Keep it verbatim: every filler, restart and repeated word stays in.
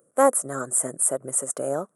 "That's nonsense," said Missus Dale.